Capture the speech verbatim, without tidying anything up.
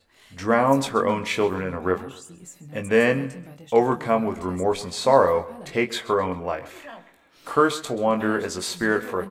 drowns her own children in a river, and then, overcome with remorse and sorrow, takes her own life. Cursed to wander as a spirit for a